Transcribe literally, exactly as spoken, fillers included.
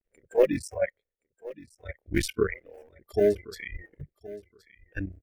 God is like God is like whispering or calling to you, calling to you, and